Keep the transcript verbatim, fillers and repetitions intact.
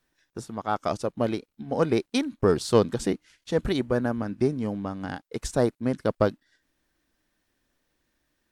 Tapos makakausap mali, muli in person. Kasi, syempre, iba naman din yung mga excitement kapag